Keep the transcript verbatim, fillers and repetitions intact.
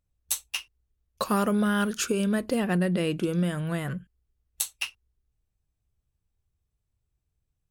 Kotomaro cwer matek adada i dwe me angwen.